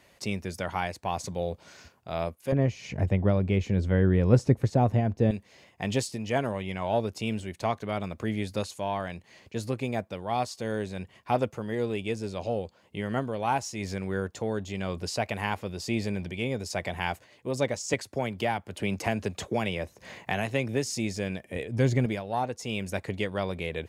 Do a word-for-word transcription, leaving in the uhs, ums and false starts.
fifteenth is their highest possible uh, finish. I think relegation is very realistic for Southampton. And just in general, you know, all the teams we've talked about on the previews thus far, and just looking at the rosters and how the Premier League is as a whole. You remember last season, we were towards, you know, the second half of the season, in the beginning of the second half, it was like a six-point gap between tenth and twentieth. And I think this season, there's going to be a lot of teams that could get relegated.